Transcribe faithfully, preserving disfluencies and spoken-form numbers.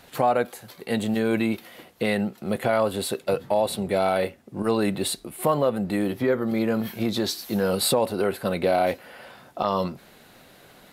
product, the ingenuity, and Mikhail is just an awesome guy, really just fun-loving dude. If you ever meet him, he's just, you know, salt of the earth kind of guy. Um,